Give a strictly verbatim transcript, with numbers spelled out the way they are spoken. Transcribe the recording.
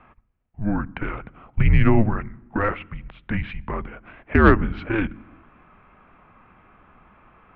roared Dad, leaning over and grasping Stacy by the hair of his head.